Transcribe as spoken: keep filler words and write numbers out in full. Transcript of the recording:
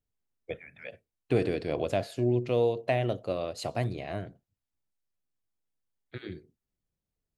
对对对对对对，我在苏州待了个小半年。嗯。